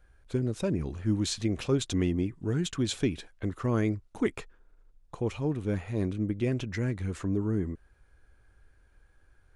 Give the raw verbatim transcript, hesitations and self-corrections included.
So Nathaniel, who was sitting close to Mimi, rose to his feet and, crying, "Quick!" caught hold of her hand and began to drag her from the room.